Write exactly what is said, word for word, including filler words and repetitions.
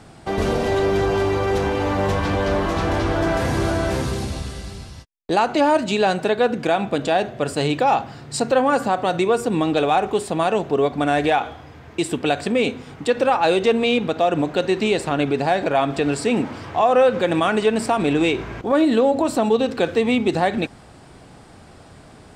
लातेहार जिला अंतर्गत ग्राम पंचायत परसही का सत्रहवां स्थापना दिवस मंगलवार को समारोह पूर्वक मनाया गया। इस उपलक्ष्य में जतरा आयोजन में बतौर मुख्य अतिथि स्थानीय विधायक रामचंद्र सिंह और गणमान्य जन शामिल हुए। वहीं लोगों को संबोधित करते हुए विधायक ने